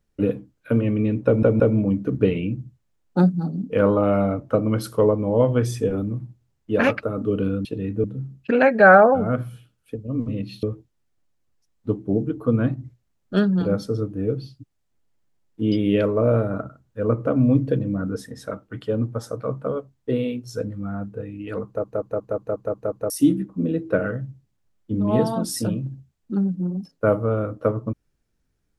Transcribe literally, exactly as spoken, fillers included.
Olha, a minha menina está tá, tá muito bem. Uhum. Ela está numa escola nova esse ano e ela Ai, está adorando. Tirei do, do- que legal. ah, finalmente, do, do público, né? Uhum. Graças a Deus. E ela ela tá muito animada, assim, sabe? Porque ano passado ela estava bem desanimada e ela tá, tá, tá, tá, tá, tá, tá, tá cívico-militar e mesmo Nossa. assim Uhum. estava tava